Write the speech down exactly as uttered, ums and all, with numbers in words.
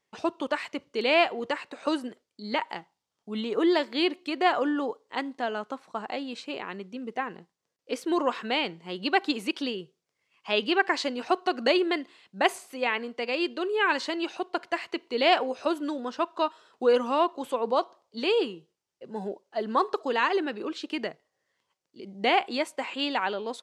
حطه تحت ابتلاء وتحت حزن، لا. واللي يقولك غير كده قوله انت لا تفقه اي شيء عن الدين بتاعنا. اسمه الرحمن، هيجيبك يأذيك ليه؟ هيجيبك عشان يحطك دايما بس يعني انت جاي الدنيا علشان يحطك تحت ابتلاء وحزن ومشقة وارهاق وصعوبات ليه؟ ما هو المنطق والعقل ما بيقولش كده. ده يستحيل على الله